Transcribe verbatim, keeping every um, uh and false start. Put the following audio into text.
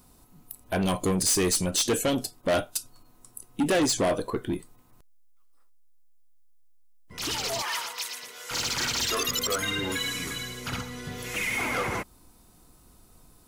I'm not going to say it's much different, but he dies rather quickly.